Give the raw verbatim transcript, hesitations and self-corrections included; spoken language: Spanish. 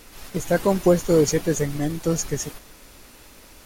Está compuesto de siete segmentos que se